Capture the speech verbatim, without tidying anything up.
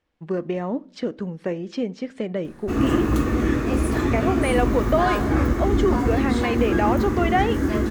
vừa béo chở thùng giấy trên chiếc xe đẩy cũ kỹ. Cái hộp này là của tôi, ông chủ cửa hàng này để đó cho tôi đấy.